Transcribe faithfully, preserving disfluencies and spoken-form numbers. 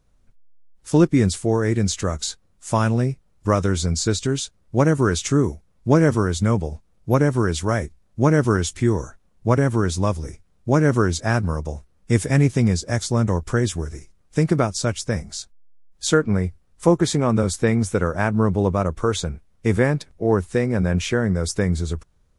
Philippians four eight instructs, "Finally, brothers and sisters, whatever is true, whatever is noble, whatever is right, whatever is pure, whatever is lovely, whatever is admirable, if anything is excellent or praiseworthy, think about such things." Certainly, focusing on those things that are admirable about a person, event, or thing and then sharing those things is a